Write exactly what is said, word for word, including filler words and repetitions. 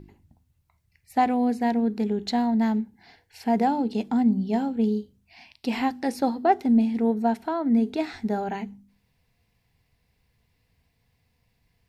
سر و زر و دل و جانم فدای آن یاری، که حق صحبت مهر و وفا نگه دارد.